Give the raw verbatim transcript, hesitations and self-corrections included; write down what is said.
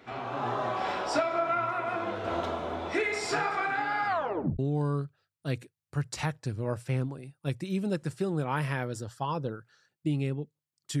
More like protective of our family. Like the, even like the feeling that I have as a father, being able to